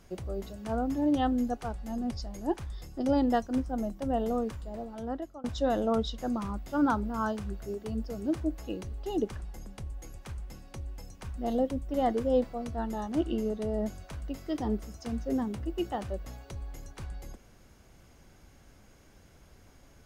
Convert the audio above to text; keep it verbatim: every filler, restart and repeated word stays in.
പോയിട്ടുണ്ട്. അതുകൊണ്ടാണ് ഞാൻ എന്താ പറഞ്ഞതെന്ന് വെച്ചാൽ നിങ്ങൾ ഉണ്ടാക്കുന്ന സമയത്ത് വെള്ളം ഒഴിക്കാതെ വളരെ കുറച്ച് വെള്ളം ഒഴിച്ചിട്ട് മാത്രം നമ്മൾ ആ ഇൻഗ്രീഡിയൻസ് ഒന്ന് കുക്ക് ചെയ്തിട്ട് എടുക്കാം. വെള്ളം ഒരു ഇത്തിരി അധികമായി പോയതുകൊണ്ടാണ് ഈ ഒരു തിക്ക് കൺസിസ്റ്റൻസി നമുക്ക് കിട്ടാത്തത്.